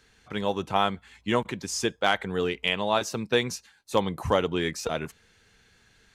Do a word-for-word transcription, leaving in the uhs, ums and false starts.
happening all the time. You don't get to sit back and really analyze some things. So I'm incredibly excited.